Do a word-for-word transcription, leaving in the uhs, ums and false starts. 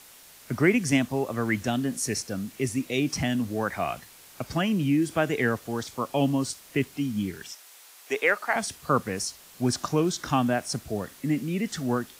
A great example of a redundant system is the A ten Warthog, a plane used by the Air Force for almost fifty years. The aircraft's purpose was close combat support, and it needed to work